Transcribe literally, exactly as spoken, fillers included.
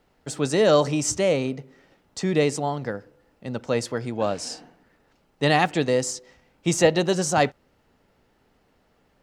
was ill, he stayed two days longer in the place where he was. Then after this, he said to the disciples,